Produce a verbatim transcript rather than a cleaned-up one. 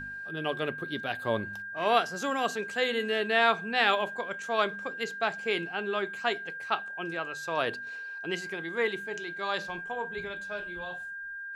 and then I'm going to put you back on. Alright, so it's all nice and clean in there now. Now I've got to try and put this back in and locate the cup on the other side. And this is going to be really fiddly, guys, so I'm probably going to turn you off